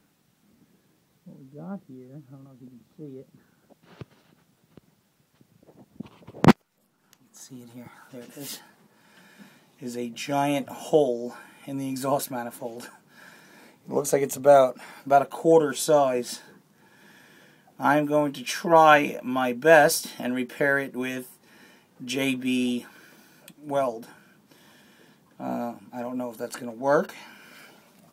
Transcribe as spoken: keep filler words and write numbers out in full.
what we got here, I don't know if you can see it. You can see it here. There it is. Is a giant hole in the exhaust manifold. It looks like it's about about a quarter size. I'm going to try my best and repair it with J B Weld. Uh, I don't know if that's going to work.